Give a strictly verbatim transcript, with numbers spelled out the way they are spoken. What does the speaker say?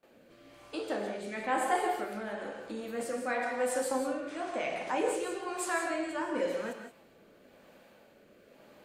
Então, gente, minha casa está reformando e vai ser um quarto que vai ser só uma biblioteca. Aí sim eu vou começar a organizar mesmo, né?